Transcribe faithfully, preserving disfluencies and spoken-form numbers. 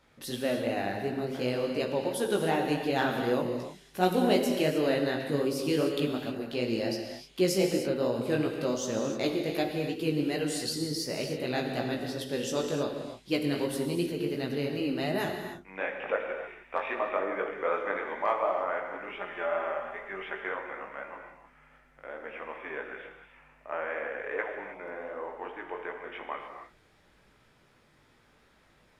Βέβαια, Δήμαρχε, ότι από απόψε το βράδυ και αύριο θα δούμε έτσι και εδώ ένα πιο ισχυρό κύμα κακοκαιρίας και σε επίπεδο χιονοπτώσεων. Έχετε κάποια ειδική ενημέρωση, εσείς έχετε λάβει τα μέτρα σας περισσότερο για την απόψινή νύχτα και την αυριανή ημέρα? Ναι, κοιτάξτε, τα σήματα ήδη από την περασμένη εβδομάδα μιλούσαν για εκδήλωση ακραίων φαινομένων ε, με χιονοθύελες. Ε, έχουν, ε, οπωσδήποτε έχουν εξομαλθεί.